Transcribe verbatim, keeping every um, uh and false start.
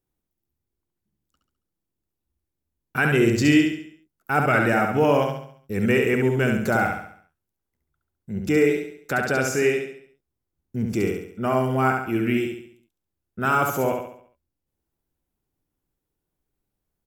A na-eji abalị abụọ eme emume nke a, nke kachasị nke n'ọnwa iri n'afọ